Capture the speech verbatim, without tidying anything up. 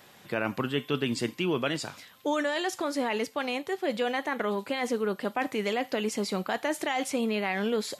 ¿Qué harán proyectos de incentivos, Vanessa? Uno de los concejales ponentes fue Jonathan Rojo, quien aseguró que a partir de la actualización catastral se generaron los